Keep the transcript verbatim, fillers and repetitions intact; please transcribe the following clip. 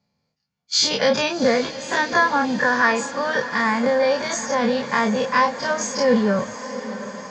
She attended Santa Monica High School and later studied at the Actors Studio.